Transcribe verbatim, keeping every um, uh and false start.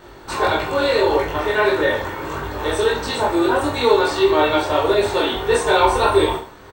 声をかけられて、それに小さくうなずくようなシーンもありました、お題一人ですから、おそらく